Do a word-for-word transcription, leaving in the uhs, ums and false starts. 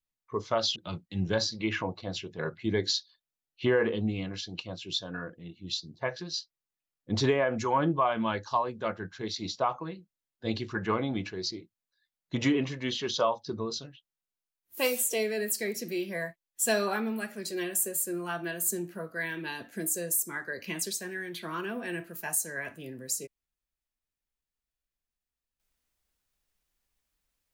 professor of investigational cancer therapeutics here at M D Anderson Cancer Center in Houston, Texas. And today I'm joined by my colleague, Doctor Tracy Stockley. Thank you for joining me, Tracy. Could you introduce yourself to the listeners? Thanks, David. It's great to be here. So I'm a molecular geneticist in the lab medicine program at Princess Margaret Cancer Center in Toronto and a professor at the University.